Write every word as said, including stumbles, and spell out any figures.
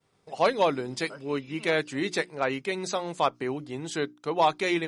海外聯席會議嘅主席魏京生發表演說，佢話紀念